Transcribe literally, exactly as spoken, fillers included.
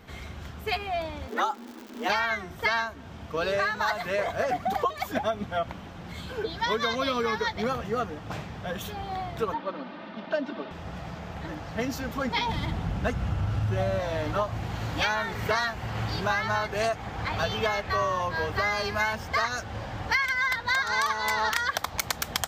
せーの。ヤンさんこれまでえどっちなんだよ。今まで今まで今まで今までちょっと待って待って一旦ちょっと編集ポイント。はいせーの。ヤンさん今までありがとうございました。